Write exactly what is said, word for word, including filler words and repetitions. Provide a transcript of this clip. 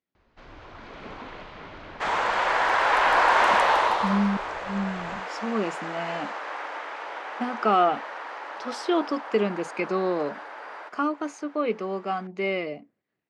うん、うん、そうですね。なんか、年を取ってるんですけど、顔がすごい童顔で、